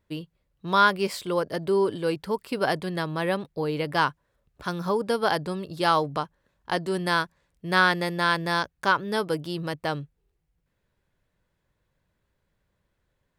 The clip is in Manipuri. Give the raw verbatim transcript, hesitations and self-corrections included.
ꯃꯥꯒꯤ ꯁ꯭ꯂꯣꯠ ꯑꯗꯨ ꯂꯣꯏꯊꯣꯛꯈꯤꯕ ꯑꯗꯨꯅ ꯃꯔꯝ ꯑꯣꯏꯔꯒ ꯐꯪꯍꯧꯗꯕ ꯑꯗꯨꯝ ꯌꯥꯎꯕ, ꯑꯗꯨꯅ ꯅꯥꯅ ꯅꯥꯅ ꯀꯥꯞꯅꯕꯒꯤ ꯃꯇꯝ